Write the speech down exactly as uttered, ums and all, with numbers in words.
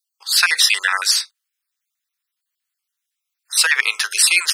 save scene as. Save it into the scenes